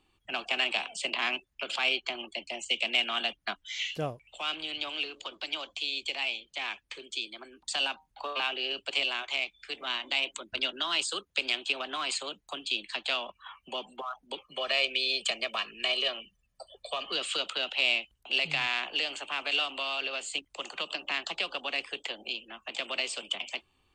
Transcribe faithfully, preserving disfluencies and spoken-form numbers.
นอกจากนั้นก็เส้นทางรถไฟจังจังสิกันแน่นอนแล้วเนาะเจ้าความยืนยงหรือผลประโยชน์ที่จะได้จากทุนจีนเนี่ยมันสำหรับคนลาวหรือประเทศลาวแท้คิดว่าได้ผลประโยชน์น้อยสุดเป็นหยังจึงว่าน้อยสุดคนจีนเขาเจ้าบ่บ่บ่ได้มีจรรยาบรรณในเรื่องความเอื้อเฟื้อเผื่อแผ่และก็เรื่องสภาพแวดล้อมบ่หรือว่าสิ่งผลกระทบต่างๆเขาเจ้าก็บ่ได้คิดถึงอีกเนาะเขาเจ้าบ่ได้สนใจ